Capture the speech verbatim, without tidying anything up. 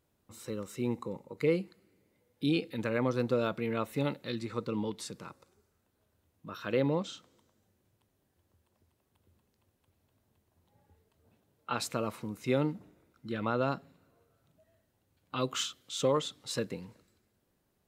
cero cinco, ok, y entraremos dentro de la primera opción, el G Hotel Mode Setup. Bajaremos hasta la función llamada Aux Source Setting.